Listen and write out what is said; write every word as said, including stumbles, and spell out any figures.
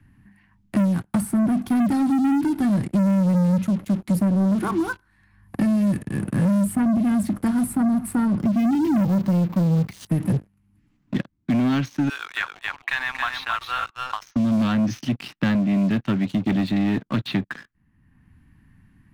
Eee, aslında kendi alanında da ilerlemen çok çok güzel olur ama, eee, eee, sen birazcık daha sanatsal yönünü mü ortaya koymak istedin? Ya, üniversitede ya okurken en başlarda aslında mühendislik dendiğinde tabii ki geleceği açık